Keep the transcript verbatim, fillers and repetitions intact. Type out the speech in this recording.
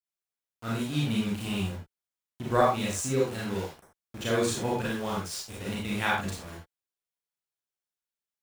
On the evening we came, he brought me a sealed envelope, which I was to open at once if anything happened to him.